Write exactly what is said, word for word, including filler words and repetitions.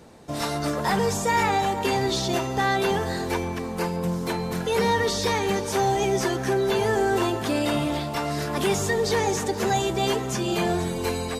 Whoever said I give a shit about you? You never share your toys or communicate. I guess I'm just a play date to you.